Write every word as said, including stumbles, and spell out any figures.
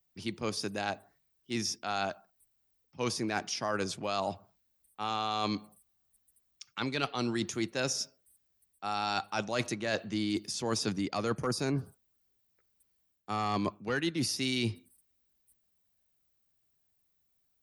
he posted that. He's uh, posting that chart as well. Um, I'm going to unretweet this. Uh, I'd like to get the source of the other person. Um, where did you see?